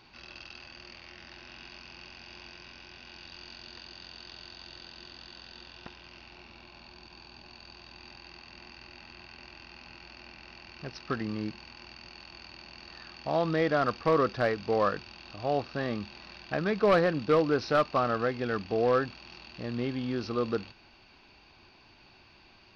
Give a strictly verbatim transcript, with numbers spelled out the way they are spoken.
That's pretty neat. All made on a prototype board, the whole thing. I may go ahead and build this up on a regular board and maybe use a little bit